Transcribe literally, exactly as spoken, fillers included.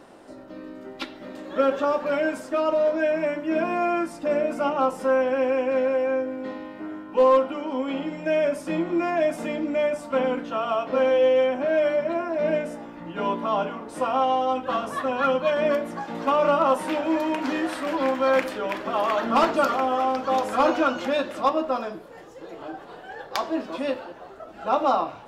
Վերջապես կարող եմ ես քեզ ասել, որ դու իմն ես, իմն ես, իմն ես վերջապես, յոթ հարյուր քսան, տասնվեց, քառասուն, հիսունվեց, յոթ հարյուր քսան, տասնվեց։ Ղարջան, չէ, ցավը տանեմ, ապեր չէ, լավ է,